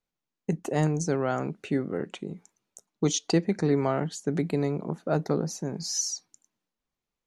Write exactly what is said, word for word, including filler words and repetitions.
It ends around puberty, which typically marks the beginning of adolescence.